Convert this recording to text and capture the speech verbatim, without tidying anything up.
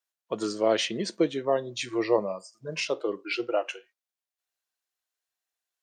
odezwała się niespodziewanie dziwożona z wnętrza torby żebraczej.